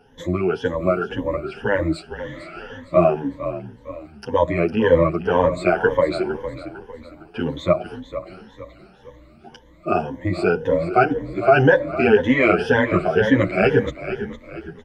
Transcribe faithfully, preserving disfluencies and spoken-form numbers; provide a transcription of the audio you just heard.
Lewis in a letter to one of his friends um, um, about the idea of God sacrificing to himself. Um, he said, uh, if, I, if I met the idea of sacrifice in a pagan